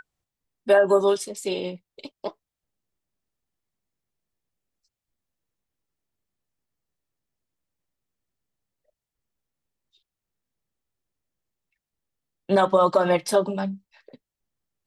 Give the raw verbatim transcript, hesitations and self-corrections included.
De algo dulce, sí. No puedo comer Chocman.